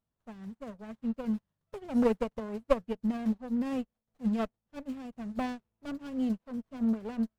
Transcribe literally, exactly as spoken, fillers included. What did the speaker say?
Sáng giờ Washington, tức là mười giờ tối giờ Việt Nam hôm nay, Chủ nhật hai mươi hai tháng ba năm hai nghìn không trăm mười lăm.